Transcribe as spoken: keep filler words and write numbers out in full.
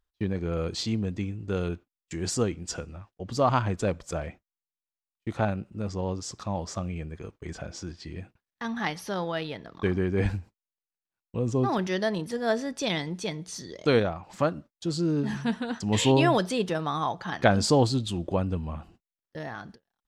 去那个西门町的角色影城啊，我不知道他还在不在。去看那时候是刚好上映那个《悲惨世界》，安海瑟薇演的吗？对对对，我那时候那我觉得你这个是见仁见智哎。对啊，反正就是怎么说，因为我自己觉得蛮好看的，感受是主观的嘛。对啊，对，